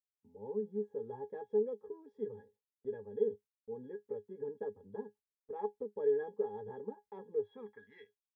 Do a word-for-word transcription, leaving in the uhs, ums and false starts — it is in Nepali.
म यी सल्लाहकारसँग खुसी भएँ किनभने उनले प्रति घण्टा भन्दा प्राप्त परिणामको आधारमा आफ्नो शुल्क लिए।